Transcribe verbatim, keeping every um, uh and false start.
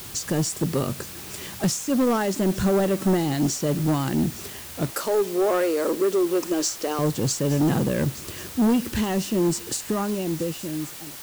discussed the book. A civilized and poetic man, said one. A cold warrior riddled with nostalgia, said another. Weak passions, strong ambitions, and